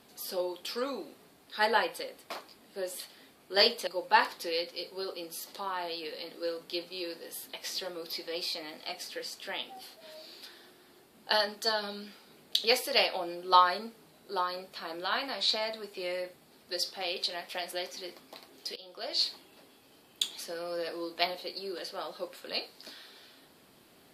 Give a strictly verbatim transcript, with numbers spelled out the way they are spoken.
so true, highlighted, because later go back to it, it will inspire you, it will give you this extra motivation and extra strength. And um, yesterday on Line, Line Timeline, I shared with you this page and I translated it to English, so that will benefit you as well, hopefully.